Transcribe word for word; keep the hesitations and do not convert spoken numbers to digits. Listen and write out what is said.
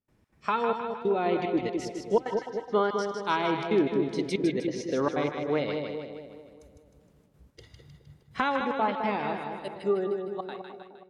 How do I do this? What must I do to do this the right way? How do I have a good life?